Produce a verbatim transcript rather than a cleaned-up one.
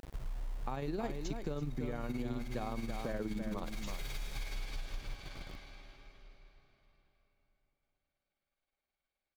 I like I chicken like biryani chicken dum very, very much. much.